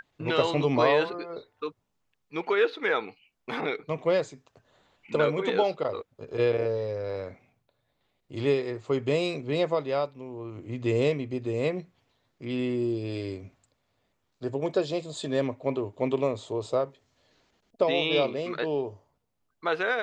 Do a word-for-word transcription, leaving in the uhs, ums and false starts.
Invocação não, não do Mal. Conheço, não conheço mesmo. Não conhece? Então é Não muito bom, conheço. cara. É, Ele foi bem, bem avaliado no I D M, B D M e levou muita gente no cinema quando, quando lançou, sabe? Então, vamos ver, Sim, além mas, do. mas é,